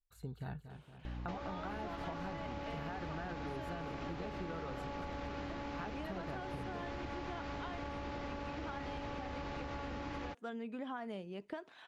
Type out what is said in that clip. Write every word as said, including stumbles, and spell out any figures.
تقسیم کرد. اما انقدر خواهد بود که هر مرد و زن و کودکی را راضی کند، حتی در çocuklarına Gülhane'ye yakın